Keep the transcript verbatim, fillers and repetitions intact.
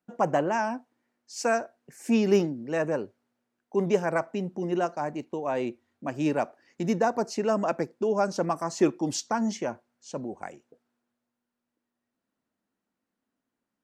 padala sa feeling level, kundi harapin po nila kahit ito ay mahirap. Hindi dapat sila maapektuhan sa mga sirkumstansya sa buhay.